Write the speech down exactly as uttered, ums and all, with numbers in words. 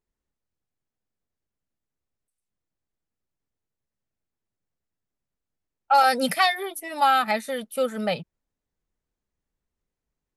呃，你看日剧吗？还是就是美？